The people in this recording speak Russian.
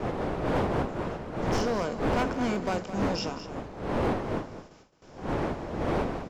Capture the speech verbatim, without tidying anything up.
джой как наебать мужа